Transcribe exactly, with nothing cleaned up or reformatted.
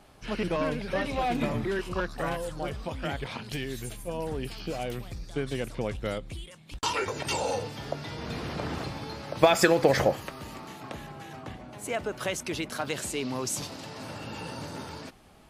Fucking go. Anyone? You're, we're cracked. Oh my fucking cracked. god, dude. Holy shit, I didn't think I'd feel like that. Pas assez longtemps, je crois. C'est à peu près ce que j'ai traversé, moi aussi.